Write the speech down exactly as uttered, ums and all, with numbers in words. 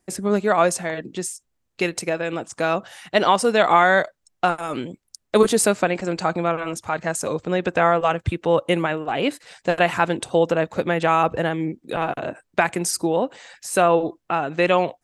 So we're like, you're always tired. Just get it together and let's go. And also there are, um, which is so funny because I'm talking about it on this podcast so openly, but there are a lot of people in my life that I haven't told that I've quit my job and I'm uh, back in school. So uh, they don't